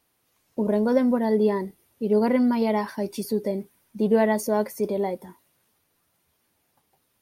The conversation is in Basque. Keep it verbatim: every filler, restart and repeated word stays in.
Hurrengo denboraldian hirugarren mailara jaitsi zuten diru arazoak zirela eta.